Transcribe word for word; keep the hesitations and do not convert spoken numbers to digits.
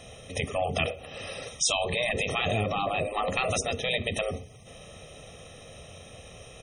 die Knoten so geht. Ich meine, aber man kann das natürlich mit dem